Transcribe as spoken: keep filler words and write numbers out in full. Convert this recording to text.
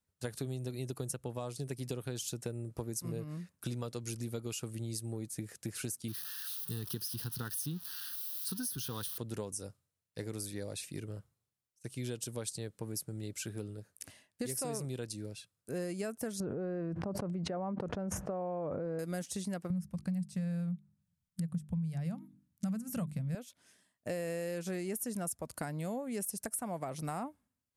traktujemy nie do, nie do końca poważnie, taki trochę jeszcze ten, powiedzmy, mm-hmm. klimat obrzydliwego szowinizmu i tych, tych wszystkich e, kiepskich atrakcji. Co ty słyszałaś po drodze, jak rozwijałaś firmę? Z takich rzeczy właśnie, powiedzmy, mniej przychylnych. Wiesz jak co, sobie z nimi radziłaś? Ja też to, co widziałam, to często mężczyźni na pewnych spotkaniach cię jakoś pomijają, nawet wzrokiem, wiesz? Że jesteś na spotkaniu, jesteś tak samo ważna,